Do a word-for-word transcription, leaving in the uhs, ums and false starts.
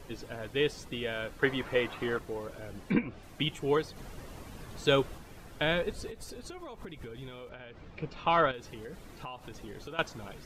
is uh, this, the uh, preview page here for um, Beach Wars. So uh, it's it's it's overall pretty good. You know, uh, Katara is here, Toph is here, so that's nice.